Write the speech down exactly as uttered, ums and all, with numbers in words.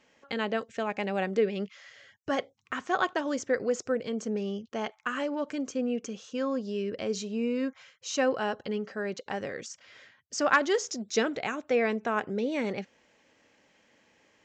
and I don't feel like I know what I'm doing. But I felt like the Holy Spirit whispered into me that I will continue to heal you as you show up and encourage others. So I just jumped out there and thought, man, if